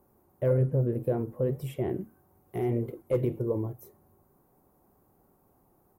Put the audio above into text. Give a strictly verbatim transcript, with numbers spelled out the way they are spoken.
a Republican politician and a diplomat.